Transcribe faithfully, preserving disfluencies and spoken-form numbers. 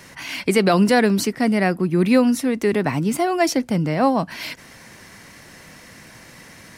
이제 명절 음식 하느라고 요리용 술들을 많이 사용하실 텐데요.